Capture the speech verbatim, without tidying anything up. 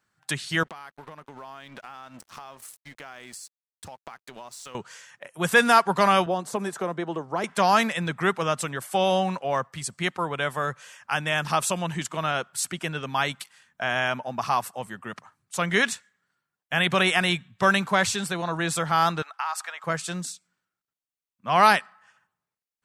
to hear back. We're going to go around and have you guys talk back to us. So within that, we're going to want something that's going to be able to write down in the group, whether that's on your phone or a piece of paper or whatever, and then have someone who's going to speak into the mic um, on behalf of your group. Sound good? Anybody, any burning questions? They want to raise their hand and ask any questions? All right.